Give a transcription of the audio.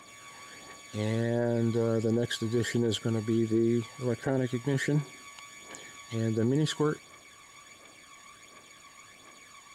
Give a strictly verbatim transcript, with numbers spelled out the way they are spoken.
And uh, the next addition is going to be the electronic ignition and the mini squirt.